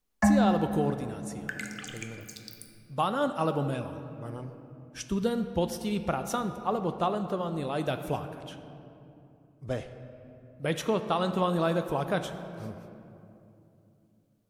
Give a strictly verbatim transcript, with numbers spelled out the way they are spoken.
alebo koordinácia. Banán alebo melón. Banán. Študent, poctivý pracant alebo talentovaný lajdák flákač. B. Bčko, talentovaný lajdák flákač.